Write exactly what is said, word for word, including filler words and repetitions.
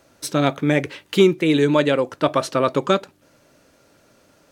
osztanak meg kint élő magyarok tapasztalatokat.